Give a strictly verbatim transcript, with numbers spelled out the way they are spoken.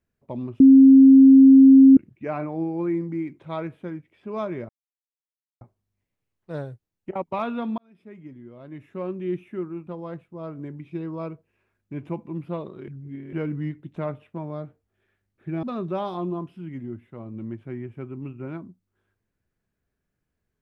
kapanması. Yani o olayın bir tarihsel etkisi var ya. Evet. Ya bazen bana şey geliyor. Hani şu anda yaşıyoruz, savaş var, ne bir şey var, ne toplumsal güzel büyük bir tartışma var filan. Bana daha anlamsız geliyor şu anda. Mesela yaşadığımız dönem